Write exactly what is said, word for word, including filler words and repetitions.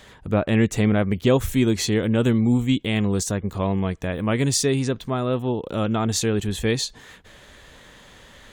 about entertainment. I have Miguel Felix here, another movie analyst, I can call him like that. Am I going to say he's up to my level? Uh, not necessarily to his face.